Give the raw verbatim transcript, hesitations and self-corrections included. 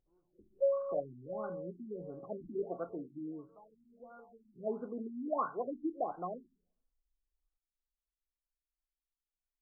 แต่ว่านี้ที่ยังเห็นทันทีปกติดีใครจะไปรู้ว่าว่าเขาคิดแบบนั้น